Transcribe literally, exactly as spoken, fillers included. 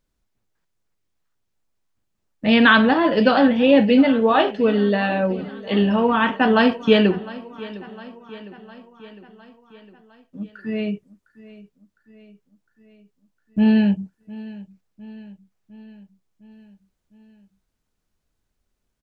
هي انا عاملاها الاضاءة اللي هي بين الوايت وال اللي هو عارفة اللايت يلو. اوكي. امم